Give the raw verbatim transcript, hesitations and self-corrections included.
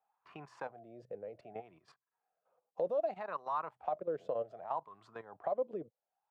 nineteen seventies and nineteen eighties. Although they had a lot of popular songs and albums, they are probably